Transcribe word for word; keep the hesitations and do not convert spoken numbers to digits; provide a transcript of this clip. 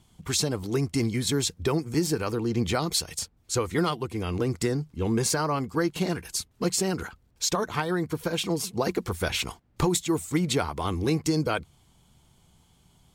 percent of LinkedIn users don't visit other leading job sites. So if you're not looking on LinkedIn, you'll miss out on great candidates like Sandra. Start hiring professionals like a professional. Post your free job on linkedin dot com.